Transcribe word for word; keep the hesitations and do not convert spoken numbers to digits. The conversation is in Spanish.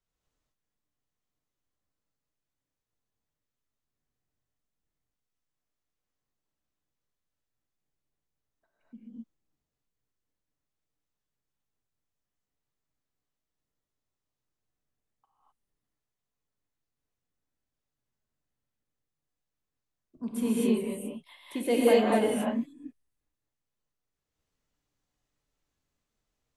Sí, sí, sí, sí. Sí sé cuál- cuáles son.